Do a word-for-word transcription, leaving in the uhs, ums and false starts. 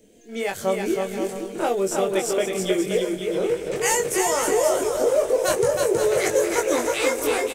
I was not expecting you here. Antoine!